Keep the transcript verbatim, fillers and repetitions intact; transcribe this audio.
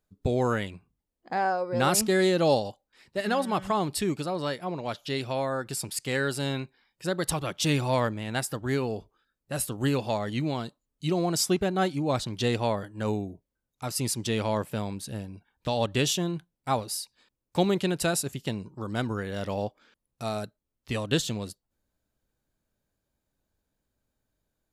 boring. Oh, really? Not scary at all. And that was my problem too, because I was like, I want to watch J-horror, get some scares in, because everybody talked about J-horror, man. That's the real, that's the real horror. You want, you don't want to sleep at night, you watch some J-horror. No, I've seen some J-horror films, and The Audition, I was, Coleman can attest if he can remember it at all. Uh, The Audition was